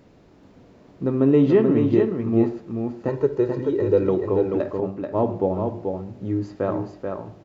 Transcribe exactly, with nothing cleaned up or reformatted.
The Malaysian ringgit moved moved tentatively in the local platform while bond yields fell.